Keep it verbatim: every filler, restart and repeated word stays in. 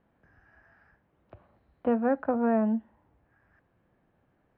тв квн